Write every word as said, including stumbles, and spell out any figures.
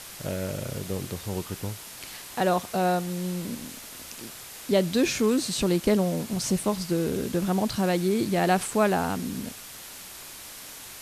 euh, dans, dans son recrutement? Alors, euh, il y a deux choses sur lesquelles on, on s'efforce de, de vraiment travailler. Il y a à la fois la,